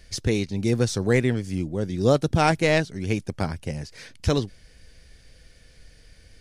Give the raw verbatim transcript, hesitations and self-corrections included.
page and give us a rating review, whether you love the podcast or you hate the podcast. Tell us